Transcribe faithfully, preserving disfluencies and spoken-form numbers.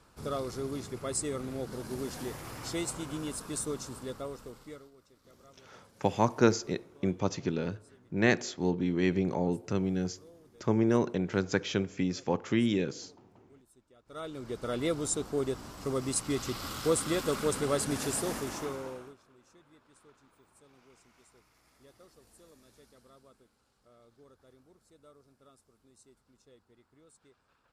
Вчера уже вышли по Северному округу, вышли шесть единиц песочниц для того, чтобы в первую очередь обработать. For hawkers in particular, Nets will be waiving all terminus, terminal and transaction fees for three years. Улицы Театральных, где троллейбусы ходят, чтобы обеспечить. После этого, после восьми часов, еще вышло еще две песочницы, в целом восемь часов, для того, чтобы в целом начать обрабатывать э, город Оренбург, все дорожно-транспортные сети, включая перекрестки.